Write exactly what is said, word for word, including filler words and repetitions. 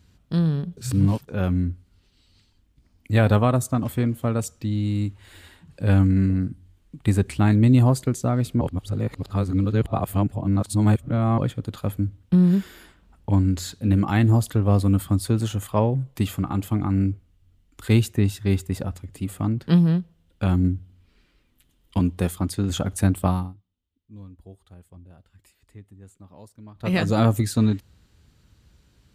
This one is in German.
Mhm. Ist noch, ähm, ja, da war das dann auf jeden Fall, dass die ähm, diese kleinen Mini-Hostels, sage ich mal, auf euch heute treffen. Mhm. Und in dem einen Hostel war so eine französische Frau, die ich von Anfang an richtig, richtig attraktiv fand. Mhm. Ähm, und der französische Akzent war nur ein Bruchteil von der Attraktivität, die das noch ausgemacht hat. Ja. Also einfach wie so eine